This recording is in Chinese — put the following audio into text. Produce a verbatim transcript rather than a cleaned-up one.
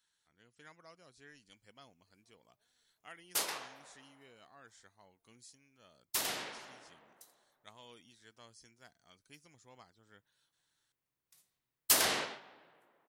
啊，这个非常不着调，其实已经陪伴我们很久了。二零一三年十一月二十号更新的第一期节目，然后一直到现在啊，可以这么说吧，就是